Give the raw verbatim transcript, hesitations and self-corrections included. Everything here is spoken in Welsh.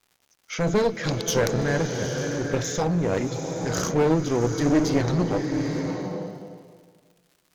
Rhyfel cartref America yw Brythoniaid y chwyldro diwydiannol.